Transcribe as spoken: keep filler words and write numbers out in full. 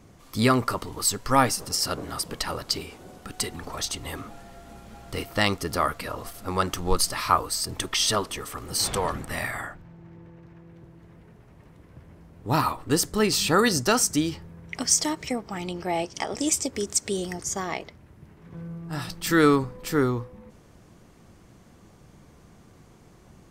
The young couple was surprised at the sudden hospitality, but didn't question him. They thanked the Dark Elf and went towards the house and took shelter from the storm there. Wow, this place sure is dusty. Oh, stop your whining, Greg. At least it beats being outside. Ah, true, true.